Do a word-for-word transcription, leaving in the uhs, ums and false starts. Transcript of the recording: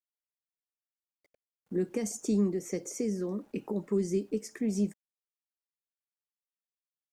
Le casting de cette saison est composé exclusivement